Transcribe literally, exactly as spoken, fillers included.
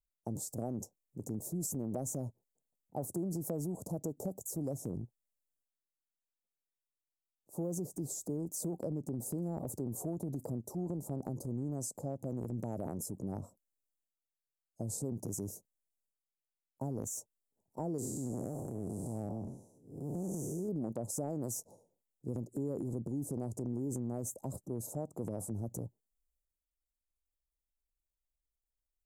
Am Strand, mit den Füßen im Wasser, auf dem sie versucht hatte, keck zu lächeln. Vorsichtig still zog er mit dem Finger auf dem Foto die Konturen von Antoninas Körper in ihrem Badeanzug nach. Er schämte sich. Alles, alles, Leben und auch seines, während er ihre Briefe nach dem Lesen meist achtlos fortgeworfen hatte.